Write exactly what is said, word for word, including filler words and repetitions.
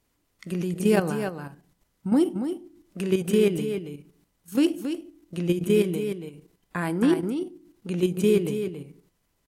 глядела. Мы, мы глядели. Вы, вы глядели. Они, они глядели.